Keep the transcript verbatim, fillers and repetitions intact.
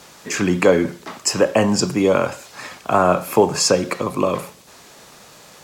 Literally go to the ends of the earth uh, for the sake of love.